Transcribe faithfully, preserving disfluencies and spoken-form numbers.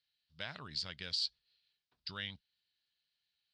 batteries, I guess, drain